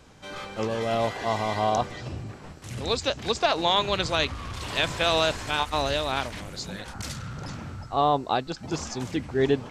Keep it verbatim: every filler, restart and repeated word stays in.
LOL. Ha ha ha. What's that? What's that long one? Is like F L F L L. I don't know how to say it. Um, I just disintegrated